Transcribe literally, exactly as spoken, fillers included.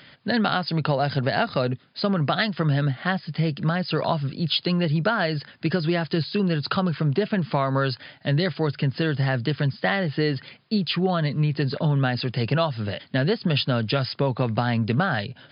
Then Ma'aser Mikol Echad Ve'echad, someone buying from him has to take Ma'aser off of each thing that he buys, because we have to assume that it's coming from different farmers, and therefore it's considered to have different statuses. Each one it needs its own Ma'aser taken off of it. Now this Mishnah just spoke of buying Demai,